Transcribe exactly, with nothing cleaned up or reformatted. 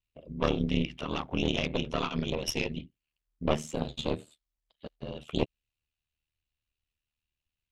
بالدي، طلع كل اللعيبه اللي طالعه من اللمسيه دي. بس انا شايف آه، فليك